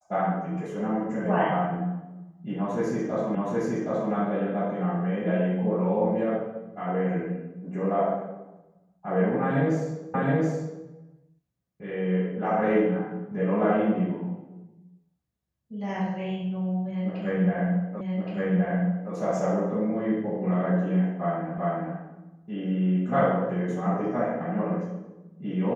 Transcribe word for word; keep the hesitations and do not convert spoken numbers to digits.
Bastante, que suena mucho en ¿Cuál? España. Y no sé si está son no sé si está sonando allá en Latinoamérica, allá en Colombia. A ver, yo la a ver, una es una es, eh, La Reina, de Lola Índigo. La Rey, no, mira La que Reina, no, mira La que no. Reina, o sea, se ha vuelto muy popular aquí en España, España. Y claro, porque son artistas españoles. Y